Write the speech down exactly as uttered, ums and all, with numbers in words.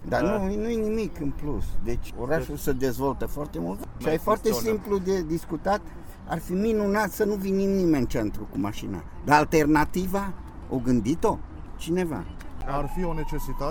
Dar da. nu, nu e nimic în plus. Deci orașul se dezvoltă foarte mult și e foarte simplu de discutat. Ar fi minunat să nu vinim nimeni în centru cu mașina. Dar alternativa, o gândit-o cineva? Ar fi o necesitate.